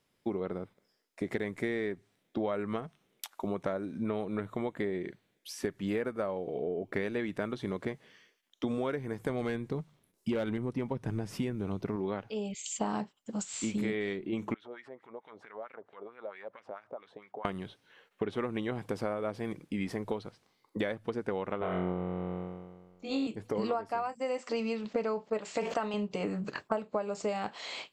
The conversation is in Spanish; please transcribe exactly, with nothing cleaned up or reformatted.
puro, ¿verdad? Que creen que tu alma como tal no, no es como que se pierda o, o quede levitando, sino que tú mueres en este momento y al mismo tiempo estás naciendo en otro lugar. Exacto, Y sí. que incluso dicen que uno conserva recuerdos de la vida pasada hasta los cinco años. Por eso los niños hasta esa edad hacen y dicen cosas. Ya después se te borra la memoria. Sí, Es todo lo lo que sé. acabas de describir, pero perfectamente, tal cual, o sea,